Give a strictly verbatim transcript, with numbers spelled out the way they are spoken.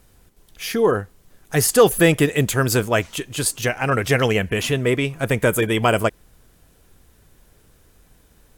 Sure. I still think in, in terms of like j- just, j- I don't know, generally ambition, maybe. I think that's like they might have like